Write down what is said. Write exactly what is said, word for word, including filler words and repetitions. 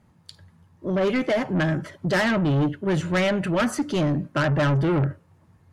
Later that month, Diomede was rammed once again by Baldur.